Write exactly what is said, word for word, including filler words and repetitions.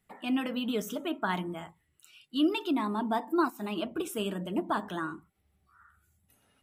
என்னோட வீடியோஸில் போய் பாருங்க. இன்னைக்கு நாம பத்மாசனம் எப்படி செய்யறதுன்னு பார்க்கலாம்.